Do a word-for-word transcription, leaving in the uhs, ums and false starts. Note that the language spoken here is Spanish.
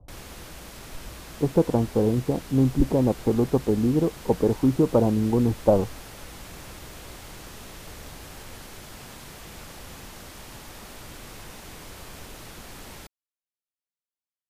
Esta transferencia no implica en absoluto peligro o perjuicio para ningún estado.